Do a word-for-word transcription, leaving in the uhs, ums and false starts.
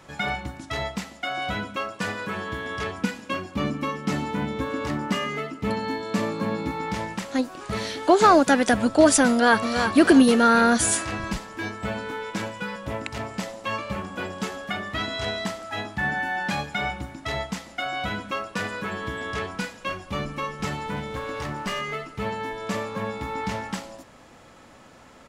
はい、ご飯を食べた武甲山がよく見えます。